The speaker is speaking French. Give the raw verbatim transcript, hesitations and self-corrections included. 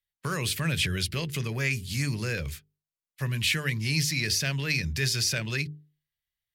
Burrow's furniture is built for the way you live. From ensuring easy assembly and disassembly